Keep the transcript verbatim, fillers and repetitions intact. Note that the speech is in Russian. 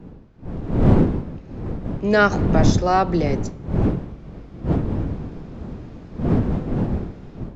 Нахуй пошла блять